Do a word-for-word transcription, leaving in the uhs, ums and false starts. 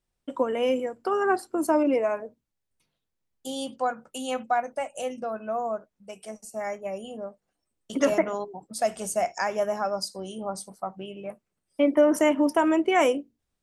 el colegio, todas las responsabilidades. Y, por, y en parte el dolor de que se haya ido y Entonces, que no, o sea, que se haya dejado a su hijo, a su familia. Entonces, justamente ahí